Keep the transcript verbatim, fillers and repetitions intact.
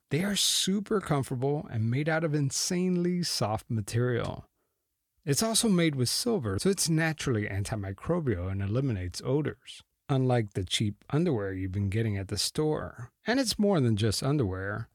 They are super comfortable and made out of insanely soft material. It's also made with silver, so it's naturally antimicrobial and eliminates odors, unlike the cheap underwear you've been getting at the store. And it's more than just underwear.